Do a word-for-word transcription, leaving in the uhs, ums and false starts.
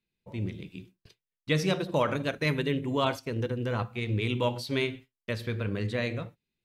Copy मिलेगी। जैसे ही आप इसको ऑर्डर करते हैं विद इन टू आवर्स के अंदर अंदर आपके मेल बॉक्स में टेस्ट पेपर मिल जाएगा।